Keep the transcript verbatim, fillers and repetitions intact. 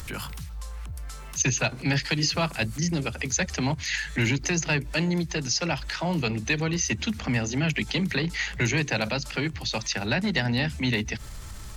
C'est ça. Mercredi soir à dix-neuf heures exactement, le jeu Test Drive Unlimited Solar Crown va nous dévoiler ses toutes premières images de gameplay. Le jeu était à la base prévu pour sortir l'année dernière, mais il a été